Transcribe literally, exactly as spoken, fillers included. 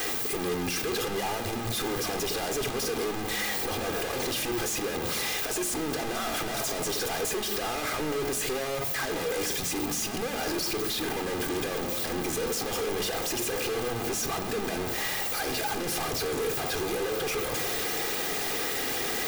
in den späteren Jahren hin zu zwanzig dreißig muss dann eben nochmal deutlich viel passieren. Was ist denn danach, nach zwanzig dreißig? Da haben wir bisher keine expliziten Ziele, also es gibt im Moment weder ein Gesetz noch irgendwelche Absichtserklärungen, bis wann denn dann eigentlich alle Fahrzeuge batterieelektrisch oder